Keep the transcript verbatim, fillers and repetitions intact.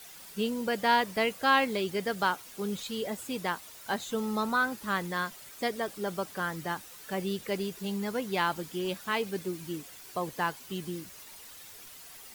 ꯍꯤꯡꯕꯗ ꯗꯔꯀꯥꯔ ꯂꯩꯒꯗꯕ ꯄꯨꯟꯁꯤ ꯑꯁꯤꯗ ꯑꯁꯨꯝ ꯃꯃꯥꯡ ꯊꯥꯅ ꯆꯠꯂꯛꯂꯕꯀꯥꯟꯗ ꯀꯔꯤ ꯀꯔꯤ ꯊꯦꯡꯅꯕ ꯌꯥꯕꯒꯦ ꯍꯥꯏꯕꯗꯨꯒꯤ ꯄꯥꯎꯇꯥꯛ ꯄꯤꯕꯤ꯫